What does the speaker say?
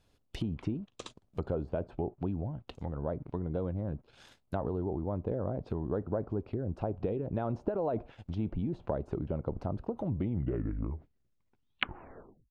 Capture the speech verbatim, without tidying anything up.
P T, because that's what we want. We're going to right, we're going to go in here and not really what we want there, right? So right, right click here and type data. Now, instead of like G P U sprites that we've done a couple times, click on beam data here.